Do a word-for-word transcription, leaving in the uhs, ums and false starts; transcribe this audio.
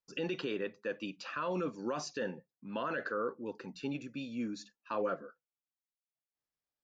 indicated that the Town of Ruston moniker will continue to be used, however.